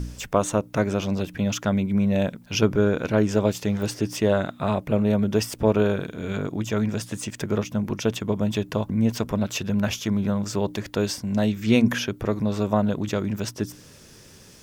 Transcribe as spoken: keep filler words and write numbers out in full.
Ćpasa tak zarządzać pieniążkami gminy, żeby realizować te inwestycje, a planujemy dość spory y, udział inwestycji w tegorocznym budżecie, bo będzie to nieco ponad siedemnaście milionów złotych. To jest największy prognozowany udział inwestycji